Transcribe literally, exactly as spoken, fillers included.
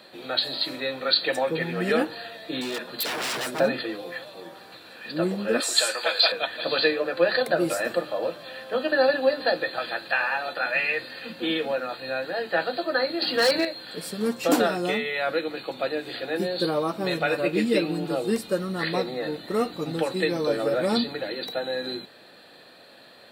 una sensibilidad, un resquemor que digo yo, y escuché cantar y dije yo, uy, esta mujer escuchada no puede ser. O sea, pues digo, ¿me puedes cantar otra vez, por favor? No, que me da vergüenza. Empezó a cantar otra vez y bueno, al final, ¿te la canto con aire, sin aire? Eso no es chulada. Total, que hablé con mis compañeros y dije, nenes, me parece que tengo una Windows Vista en una MacBook Pro con dos gigas de RAM. Sí, mira, ahí está en el...